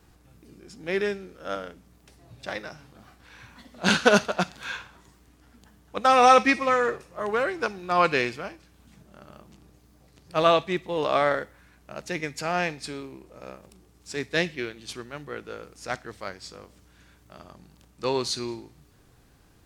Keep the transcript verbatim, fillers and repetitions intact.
It's made in uh, China. But not a lot of people are, are wearing them nowadays, right? Um, a lot of people are uh, taking time to uh, say thank you and just remember the sacrifice of um, those who